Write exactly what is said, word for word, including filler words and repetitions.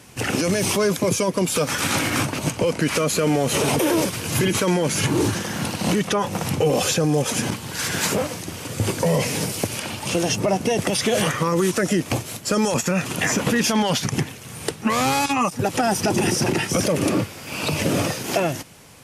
Jamais foi une potion comme ça. Oh putain, c'est un monstre. Philippe, c'est un monstre. Putain, oh, c'est un monstre. Oh. Je lâche pas la tête parce que... Ah oui, t'inquiète. C'est un monstre, hein. Philippe, c'est un monstre. Ah, la pince, la pince, la pince. Attends. Un.